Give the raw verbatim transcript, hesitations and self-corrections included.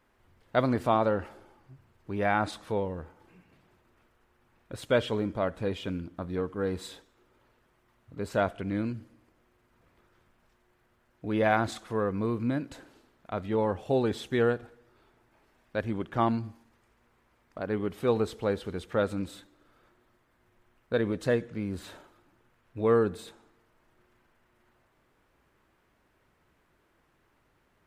Heavenly Father, we ask for a special impartation of your grace this afternoon. We ask for a movement of your Holy Spirit, that he would come, that he would fill this place with his presence, that he would take these words